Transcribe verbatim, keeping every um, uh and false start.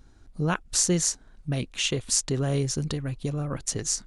lapses, makeshifts, delays and irregularities.